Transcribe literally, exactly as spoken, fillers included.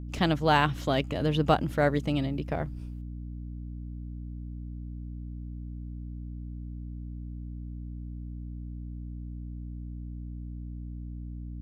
kind of laugh like uh, there's a button for everything in IndyCar.